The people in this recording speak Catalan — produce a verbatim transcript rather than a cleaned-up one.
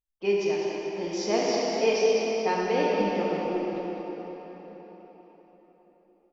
Getxa, el Cesc és també interromput.